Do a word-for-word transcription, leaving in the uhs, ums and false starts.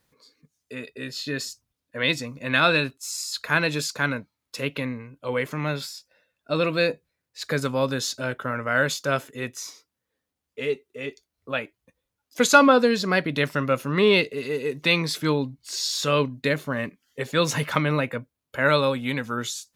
it, it's just amazing. And now that it's kind of just kind of taken away from us a little bit because of all this uh, coronavirus stuff, it's it it like for some others it might be different, but for me it, it, it, things feel so different. It feels like I'm in like a parallel universe